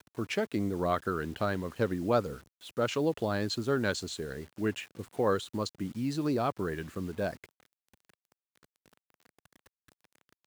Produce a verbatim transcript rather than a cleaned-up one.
For checking the rocker in time of heavy weather, special appliances are necessary, which, of course, must be easily operated from the deck.